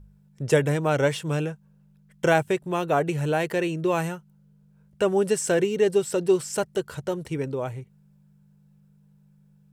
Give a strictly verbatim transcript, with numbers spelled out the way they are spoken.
जॾहिं मां रश महिल ट्रैफ़िक मां गाॾी हलाए करे ईंदो आहियां, त मुंहिंजे सरीर जो सॼो सतु ख़तमु थी वेंदो आहे।